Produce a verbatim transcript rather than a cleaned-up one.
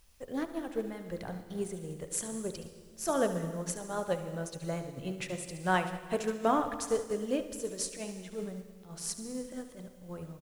But Lanyard remembered uneasily that somebody, Solomon or some other who must have led an interesting life, had remarked that the lips of a strange woman are smoother than oil.